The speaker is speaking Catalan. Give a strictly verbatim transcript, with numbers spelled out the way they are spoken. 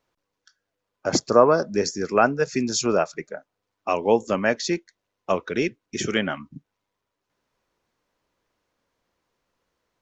Es troba des d'Irlanda fins a Sud-àfrica, el Golf de Mèxic, el Carib i Surinam.